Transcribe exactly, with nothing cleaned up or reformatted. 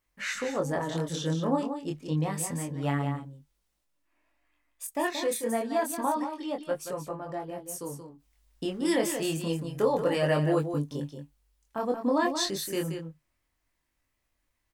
Шо зажил с женой и тремя сыновьями. Старшие сыновья с малых лет во всем помогали отцу, и выросли из них добрые работники. А вот младший сын